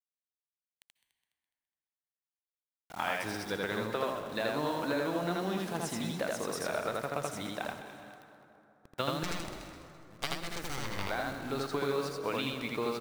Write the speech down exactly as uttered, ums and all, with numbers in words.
A ver, entonces le pregunto, le hago, le hago una muy facilita, socio, la verdad está facilita. ¿Dónde los Juegos Olímpicos